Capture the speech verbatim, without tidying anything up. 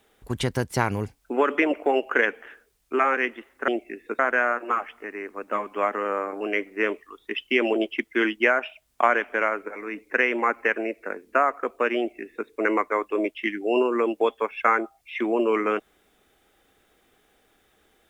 cu cetățeanul? Vorbim concret. La înregistrarea nașterii, vă dau doar un exemplu. Se știe, municipiul Iași are pe raza lui trei maternități. Dacă părinții, să spunem, aveau domiciliu, unul în Botoșani și unul în